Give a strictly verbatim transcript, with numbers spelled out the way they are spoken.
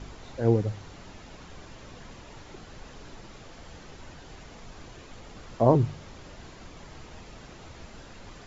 هو ده. اه